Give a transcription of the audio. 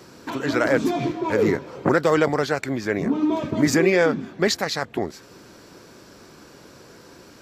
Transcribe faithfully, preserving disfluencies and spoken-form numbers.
الاجراءات هذه، وندعو الى مراجعه الميزانيه. ميزانيه ما يشتاع شعب تونس.